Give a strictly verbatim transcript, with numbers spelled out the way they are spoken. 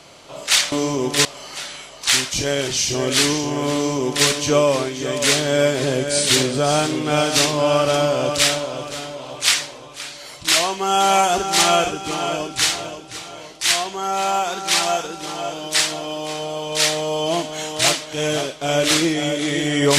چشالو جای یک سوزن ندارد، نامرد مردم نامرد مردم حق علی و